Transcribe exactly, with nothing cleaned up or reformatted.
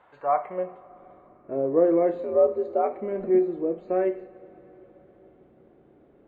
This document. Uh, Roy Larson wrote this document. Here's his website.